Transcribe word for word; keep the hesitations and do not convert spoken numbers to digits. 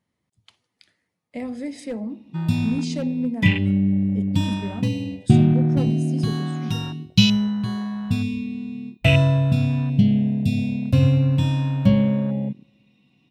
Hervé Féron, Michel Ménard et Yves Blin sont beaucoup investis sur ce sujet.